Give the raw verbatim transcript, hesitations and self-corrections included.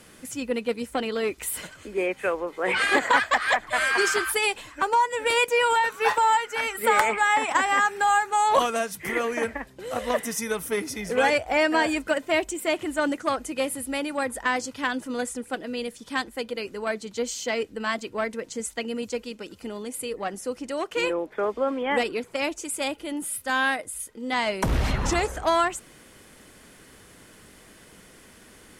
So you're going to give you funny looks? Yeah, probably. You should say, I'm on the radio, everybody. It's yeah. all right. I am normal. Oh, that's brilliant. I'd love to see their faces. Right, right, Emma, you've got thirty seconds on the clock to guess as many words as you can from a list in front of me. And if you can't figure out the word, you just shout the magic word, which is thingamajiggy, but you can only say it once. Okie dokie? No problem, yeah. Right, your thirty seconds starts now. Truth or...